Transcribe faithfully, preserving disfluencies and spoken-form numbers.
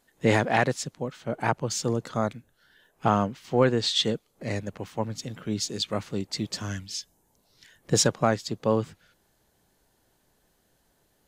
They have added support for Apple Silicon um, for this chip, and the performance increase is roughly two times. This applies to both